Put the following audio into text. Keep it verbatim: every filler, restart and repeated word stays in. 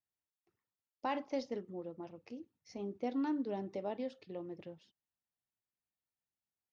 Partes del muro marroquí se internan durante varios kilómetros.